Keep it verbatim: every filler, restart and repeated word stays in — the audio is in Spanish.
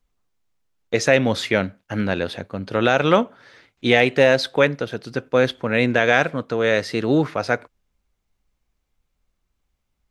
esa emoción, ándale, o sea, controlarlo y ahí te das cuenta, o sea, tú te puedes poner a indagar, no te voy a decir, uff, vas a